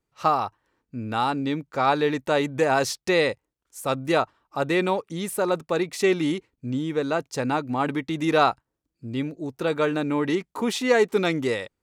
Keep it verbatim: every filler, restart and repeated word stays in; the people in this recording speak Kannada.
ಹಾ, ನಾನ್ ನಿಮ್ ಕಾಲೆಳಿತಾ ಇದ್ದೆ ಅಷ್ಟೇ! ಸದ್ಯ ಅದೇನೋ ಈ ಸಲದ್ ಪರೀಕ್ಷೆಲಿ ನೀವೆಲ್ಲ ಚೆನ್ನಾಗ್ ಮಾಡ್ಬಿಟಿದೀರ! ನಿಮ್ ಉತ್ರಗಳ್ನ ನೋಡಿ ಖುಷಿ ಆಯ್ತು ನಂಗೆ.